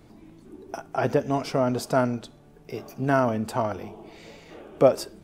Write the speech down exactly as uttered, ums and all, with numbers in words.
I'm not sure I understand it now entirely, but